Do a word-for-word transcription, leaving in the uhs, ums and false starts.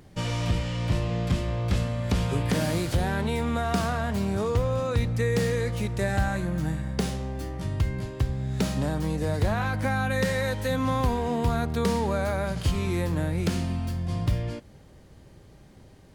深い谷間に置いてきた夢、涙が枯れてもあとは消えない。